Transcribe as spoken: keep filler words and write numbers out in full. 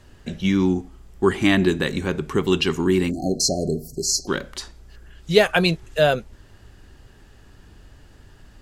you were handed that you had the privilege of reading outside of the script? Yeah, I mean, um,